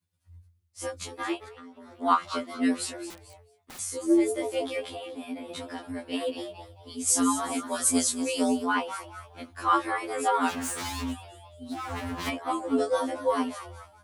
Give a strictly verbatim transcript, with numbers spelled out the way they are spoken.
So tonight, watch in the nursery. As soon as the figure came in and took up her baby, he saw it was his real wife, and caught her in his arms. My own beloved wife.